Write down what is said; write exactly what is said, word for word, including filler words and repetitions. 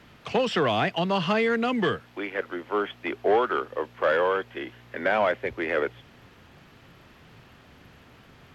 Closer eye on the higher number. We had reversed the order of priority, and now I think we have it